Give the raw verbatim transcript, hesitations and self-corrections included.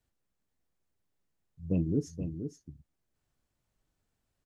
Bellissimo.